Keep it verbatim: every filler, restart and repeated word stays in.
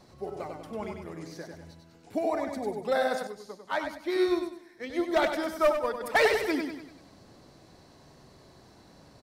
for about twenty, thirty seconds. Pour it into a glass with some ice cubes, and you got yourself a tasty